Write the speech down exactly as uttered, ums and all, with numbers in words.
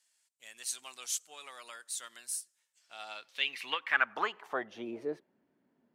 And this is one of those spoiler alert sermons. Uh, things look kind of bleak for Jesus.